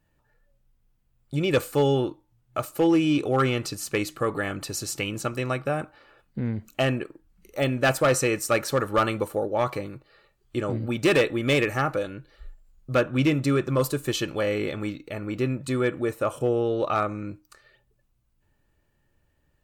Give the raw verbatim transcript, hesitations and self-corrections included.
you need a full, a fully oriented space program to sustain something like that. Mm. And, and that's why I say it's like sort of running before walking. You know, mm. we did it, we made it happen, but we didn't do it the most efficient way. And we, and we didn't do it with a whole, um,